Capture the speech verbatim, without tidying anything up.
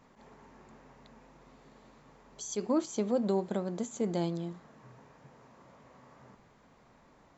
всего всего доброго до свидания